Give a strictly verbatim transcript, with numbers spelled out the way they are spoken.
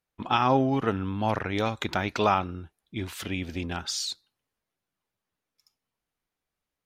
Mae awr yn morio gyda'i glan i'w phrifddinas.